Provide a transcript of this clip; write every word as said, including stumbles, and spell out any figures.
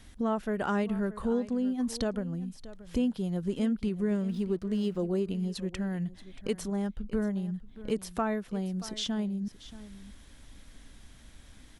Lawford eyed her coldly and stubbornly, thinking of the empty room he would leave awaiting his return, its lamp burning, its fire flames shining.